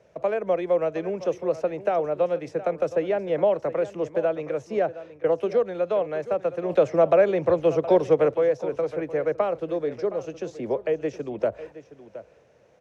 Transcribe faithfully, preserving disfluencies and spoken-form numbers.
A Palermo arriva una denuncia sulla sanità. Una donna di settantasei anni è morta presso l'ospedale in Grassia. Per otto giorni la donna è stata tenuta su una barella in pronto soccorso per poi essere trasferita in reparto, dove il giorno successivo è deceduta.